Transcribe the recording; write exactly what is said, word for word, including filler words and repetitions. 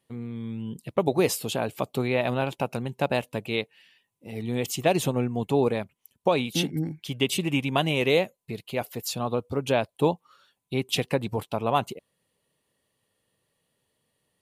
mh, è proprio questo, cioè il fatto che è una realtà talmente aperta che eh, gli universitari sono il motore, poi c- mm-hmm. chi decide di rimanere perché è affezionato al progetto e cerca di portarlo avanti.